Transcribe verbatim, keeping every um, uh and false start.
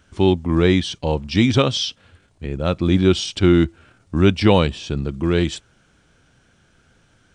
full grace of Jesus. May that lead us to rejoice in the grace